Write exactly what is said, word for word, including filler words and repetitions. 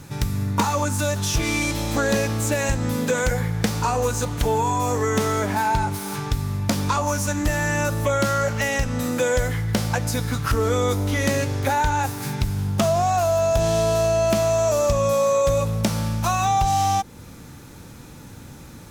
I was a cheap pretender, I was a poorer half, I was a never-ender, I took a crooked path.